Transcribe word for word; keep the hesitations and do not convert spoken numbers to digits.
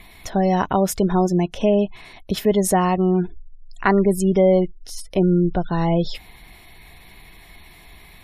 teuer aus dem Hause Mackay. Ich würde sagen, angesiedelt im Bereich